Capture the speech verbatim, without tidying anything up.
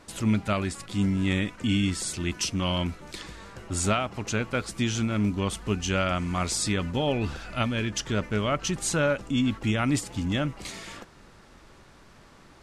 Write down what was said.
instrumentalistkinje i slično. Za početak stiže nam gospođa Marcia Ball, američka pevačica i pijanistkinja,